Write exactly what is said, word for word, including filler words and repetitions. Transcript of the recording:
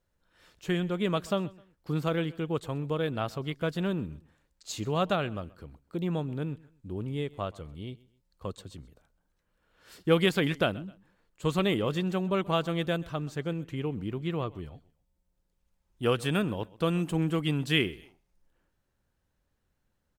최윤덕이 막상 군사를 이끌고 정벌에 나서기까지는 지루하다 할 만큼 끊임없는 논의의 과정이 거쳐집니다. 여기에서 일단 조선의 여진 정벌 과정에 대한 탐색은 뒤로 미루기로 하고요. 여진은 어떤 종족인지